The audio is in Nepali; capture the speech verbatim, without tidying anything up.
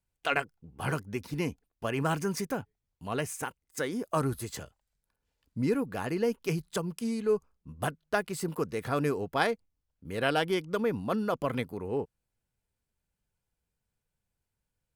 तडक भडक देखिने परिमार्जनसित मलाई साँच्चै अरुचि छ। मेरो गाडीलाई केही चम्किलो, भद्दा किसिमको देखाउने उपाय मेरा लागि एकदमै मन नपर्ने कुरो हो।